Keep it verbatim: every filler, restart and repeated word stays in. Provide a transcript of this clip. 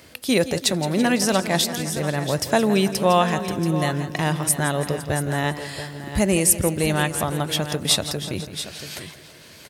Kijött egy csomó minden, hogy az a lakás tíz éve nem volt felújítva, hát minden elhasználódott benne, penész problémák vannak, stb. stb.